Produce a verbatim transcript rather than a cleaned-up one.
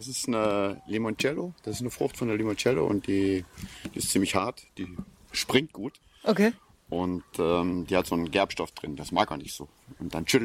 Das ist eine Limoncello, das ist eine Frucht von der Limoncello und die, die ist ziemlich hart, die springt gut. Okay. Und ähm, die hat so einen Gerbstoff drin, das mag er nicht so. Und dann schüttelt